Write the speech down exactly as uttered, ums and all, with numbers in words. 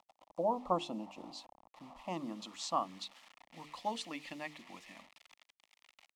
Four personages, companions or sons, were closely connected with him.